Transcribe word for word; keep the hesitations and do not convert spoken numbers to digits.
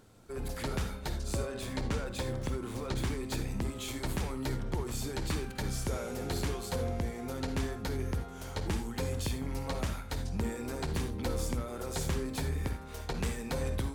За тебя теперь в ответе ничего не бойся, детка. Станем звездами на небе, улетим, а не найдут нас на рассвете.